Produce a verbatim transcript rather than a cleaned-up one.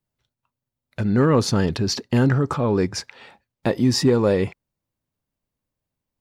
a neuroscientist, and her colleagues at U C L A